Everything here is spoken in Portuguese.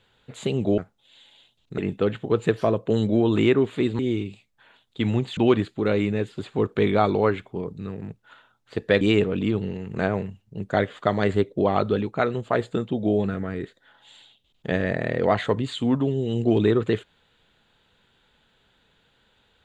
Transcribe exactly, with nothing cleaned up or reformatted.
sem gol. Então, tipo, quando você fala, pô, um goleiro fez que, que muitos dores por aí, né? Se você for pegar, lógico, não, você pega um ali, um, né, um, um cara que fica mais recuado ali, o cara não faz tanto gol, né? Mas é, eu acho absurdo um, um goleiro ter